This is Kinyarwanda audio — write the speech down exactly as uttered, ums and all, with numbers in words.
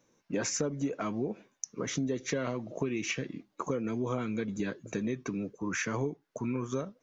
Yasabye abo bashinjacyaha gukoresha ikoranabuhanga rya internet mu kurushaho kunoza